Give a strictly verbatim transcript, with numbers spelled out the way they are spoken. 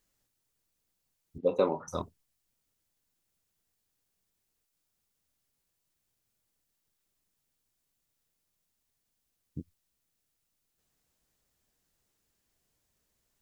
Exactement ça.